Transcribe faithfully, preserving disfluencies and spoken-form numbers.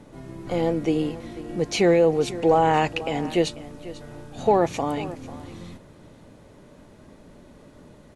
and the material was black and just horrifying.